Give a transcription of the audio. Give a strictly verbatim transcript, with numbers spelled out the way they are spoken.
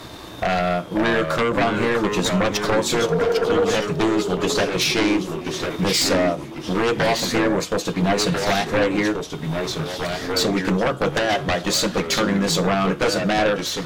uh, rear curve on here, which is much closer. What we'll have to do is we'll just have to shave this uh, rib off of here. We're supposed to be nice and flat right here. So we can work with that by just simply turning this around. It doesn't matter